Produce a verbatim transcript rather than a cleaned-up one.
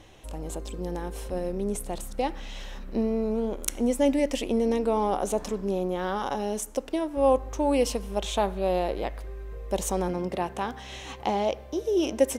Zostanie zatrudniona w ministerstwie. Nie znajduje też innego zatrudnienia. Stopniowo czuje się w Warszawie jak persona non grata i decyduje